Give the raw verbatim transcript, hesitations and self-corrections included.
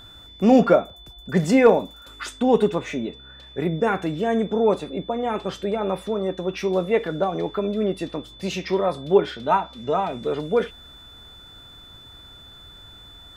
Ну-ка, где он? Что тут вообще есть? Ребята, я не против. И понятно, что я на фоне этого человека, да, у него комьюнити там в тысячу раз больше, да, да, даже больше.